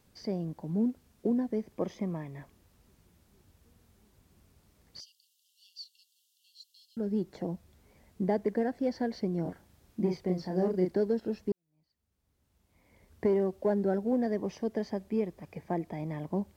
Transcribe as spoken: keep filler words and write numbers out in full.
en común una vez por semana. Lo dicho, dad gracias al Señor, dispensador de todos los bienes. Pero cuando alguna de vosotras advierta que falta en algo,